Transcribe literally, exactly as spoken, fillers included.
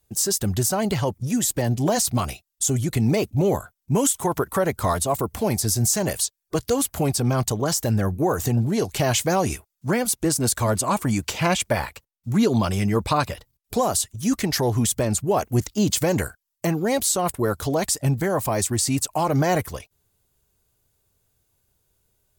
system designed to help you spend less money so you can make more. Most corporate credit cards offer points as incentives, but those points amount to less than their worth in real cash value. Ramps Business Cards offer you cash back, real money in your pocket. Plus, you control who spends what with each vendor. And Ramps software collects and verifies receipts automatically.